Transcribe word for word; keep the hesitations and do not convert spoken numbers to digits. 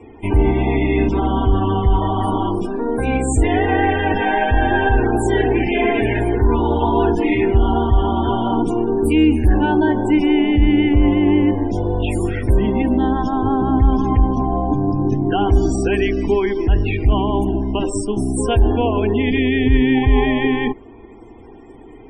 За рекой в ночном пасутся кони.